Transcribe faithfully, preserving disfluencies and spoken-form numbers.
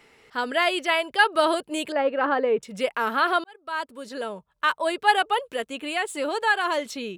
हमरा ई जानि कऽ बहुत नीक लागि रहल अछि जे अहाँ हमर बात बुझलहुँ आ ओहि पर अपन प्रतिक्रिया सेहो दऽ रहल छी।